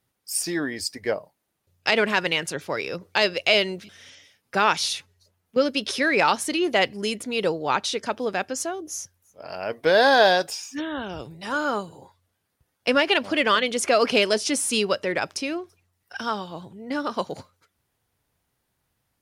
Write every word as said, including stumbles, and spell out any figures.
series to go? I don't have an answer for you. I've, and gosh, will it be curiosity that leads me to watch a couple of episodes? I bet. No, no. Am I going to put it on and just go, okay, let's just see what they're up to? Oh, no.